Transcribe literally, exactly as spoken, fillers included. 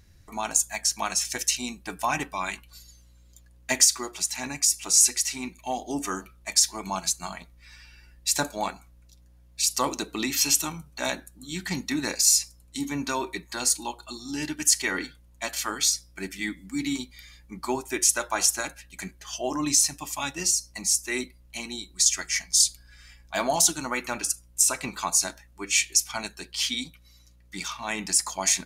minus x minus fifteen divided by x squared plus ten x plus sixteen all over x squared minus nine. Step one, start with the belief system that you can do this, even though it does look a little bit scary at first. But if you really go through it step by step, you can totally simplify this and state any restrictions. I'm also going to write down this second concept, which is kind of the key behind this question